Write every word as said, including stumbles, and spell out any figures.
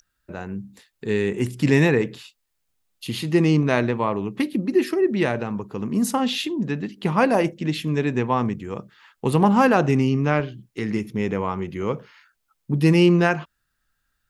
e, etkilenerek çeşitli deneyimlerle var olur. Peki bir de şöyle bir yerden bakalım. İnsan şimdi de dedi ki hala etkileşimlere devam ediyor. O zaman hala deneyimler elde etmeye devam ediyor. Bu deneyimler